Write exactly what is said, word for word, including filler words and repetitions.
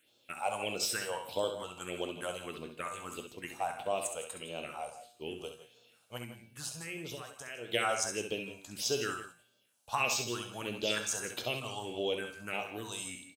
I don't want to say, oh, Clark would have been a one and done. He was like, he was a pretty high prospect coming out of high school. But, I mean, just names like that are guys that have been considered possibly one and done that have come to Louisville and have not really